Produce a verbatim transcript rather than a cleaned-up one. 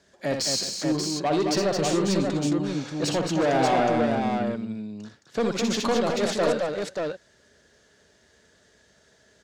at du var lidt tættere på svømningen. Jeg tror, du er femogtyve sekunder efter